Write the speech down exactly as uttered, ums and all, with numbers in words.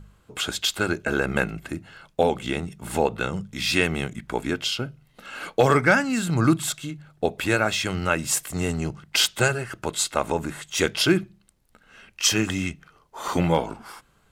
przez cztery elementy, ogień, wodę, ziemię i powietrze, organizm ludzki opiera się na istnieniu czterech podstawowych cieczy, czyli humorów.